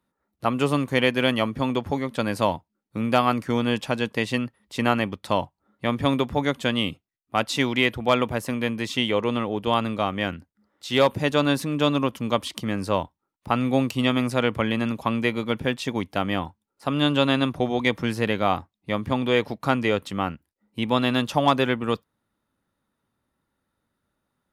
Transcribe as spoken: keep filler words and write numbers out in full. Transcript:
남조선 괴뢰들은 연평도 포격전에서 응당한 교훈을 찾을 대신 지난해부터 연평도 포격전이 마치 우리의 도발로 발생된 듯이 여론을 오도하는가 하면 지역 패전을 승전으로 둔갑시키면서 반공 기념행사를 벌리는 광대극을 펼치고 있다며 삼 년 전에는 보복의 불세례가 연평도에 국한되었지만 이번에는 청와대를 비롯